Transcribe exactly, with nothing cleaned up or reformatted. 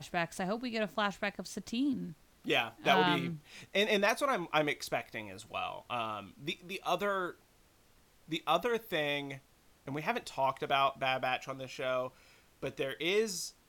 flashbacks. I hope we get a flashback of Satine. Yeah, that would um, be, and, and that's what I'm I'm expecting as well. Um, the the other, the other thing, and we haven't talked about Bad Batch on this show, but there is